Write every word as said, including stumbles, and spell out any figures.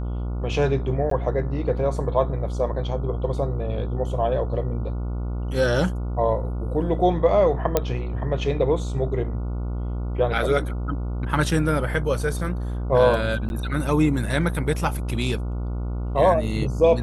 مشاهد الدموع والحاجات دي كانت هي اصلا بتعيط من نفسها، ما كانش حد بيحط مثلا دموع صناعيه او كلام من ده. ياه. اه وكله كوم بقى. ومحمد شاهين، محمد شاهين ده بص مجرم يعني عايز اقول لك، تقريبا. محمد شاهين ده انا بحبه اساسا اه. آه من زمان قوي، من ايام ما كان بيطلع في الكبير اه يعني. بالظبط.